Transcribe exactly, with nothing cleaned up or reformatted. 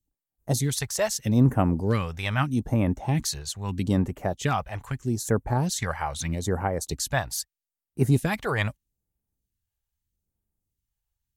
As your success and income grow, the amount you pay in taxes will begin to catch up and quickly surpass your housing as your highest expense. If you factor in